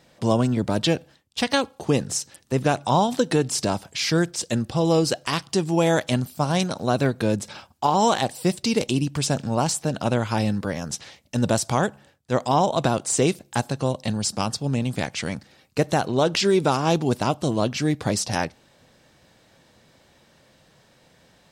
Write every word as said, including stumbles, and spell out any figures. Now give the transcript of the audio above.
Blowing your budget? Check out Quince. They've got all the good stuff, shirts and polos, activewear, and fine leather goods, all at fifty to eighty percent less than other high-end brands. And the best part? They're all about safe, ethical, and responsible manufacturing. Get that luxury vibe without the luxury price tag.